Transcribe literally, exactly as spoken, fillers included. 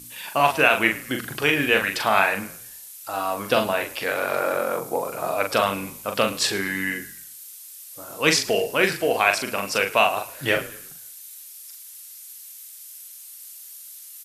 After that, we've we've completed it every time. Uh, we've done like uh, what uh, I've done. I've done two, uh, at least four, at least four heists we've done so far. Yep.